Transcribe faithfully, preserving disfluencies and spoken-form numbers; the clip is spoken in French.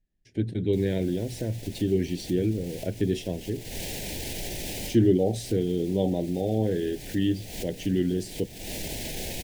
Je peux te donner un lien, c'est un petit logiciel euh, à télécharger. Tu le lances euh, normalement et puis bah, tu le laisses sur